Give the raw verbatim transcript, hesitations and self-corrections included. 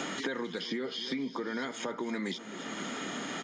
Aquesta rotació síncrona fa que una missió